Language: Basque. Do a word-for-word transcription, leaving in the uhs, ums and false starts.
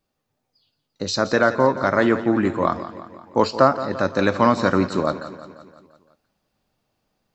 Esaterako garraio publikoa, posta eta telefono zerbitzuak.